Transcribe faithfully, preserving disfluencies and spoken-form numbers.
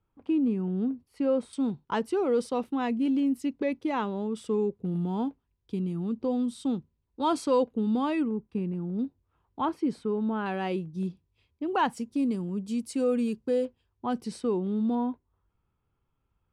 kìnìún tí ó sùn. Àtíòró sọ fún Agílíntí pé kí àwọn ó so okùn mọ́ kìnìún tó ń sùn. Wọ́n so okùn mọ́ ìrù kìnìún, wọ́n sì so ó mọ́ ara igi. Nígbà tí kìnìún jí tí ó rí i pé wọ́n ti so òun mọ́